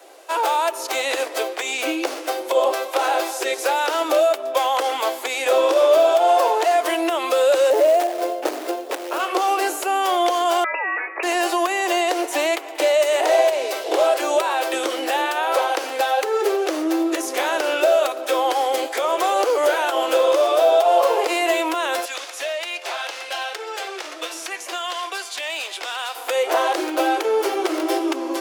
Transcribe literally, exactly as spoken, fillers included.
Heart skipped a beat. Four, five, six, I'm up on my feet. Oh, every number hit. I'm holding someone this winning ticket. Hey, what do I do now? This kind of luck don't come around. Oh, it ain't mine to take. But six numbers change my fate.